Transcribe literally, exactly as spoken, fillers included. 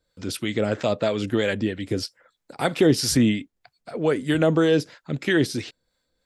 this week. And I thought that was a great idea because I'm curious to see what your number is. I'm curious to